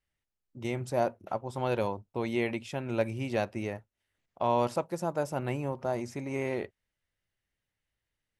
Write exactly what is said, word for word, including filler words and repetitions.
Game से आ, आपको समझ रहे हो, तो ये एडिक्शन लग ही जाती है। और सबके साथ ऐसा नहीं होता, इसीलिए